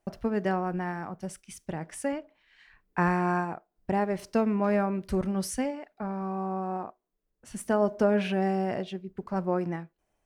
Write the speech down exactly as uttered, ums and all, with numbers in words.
odpovedala na otázky z praxe a práve v tom mojom turnuse uh, sa stalo to, že, že vypukla vojna.